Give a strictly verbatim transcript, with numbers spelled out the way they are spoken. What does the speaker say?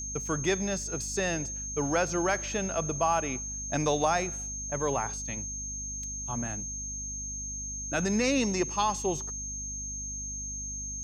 the forgiveness of sins, the resurrection of the body, and the life everlasting. Amen. Now the name the apostles